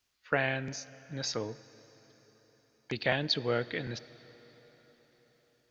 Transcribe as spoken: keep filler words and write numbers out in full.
Franz Nissl began to work in the